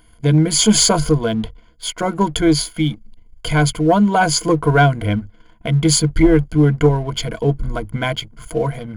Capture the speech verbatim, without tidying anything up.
Then Mister Sutherland struggled to his feet, cast one last look around him, and disappeared through a door which had opened like magic before him.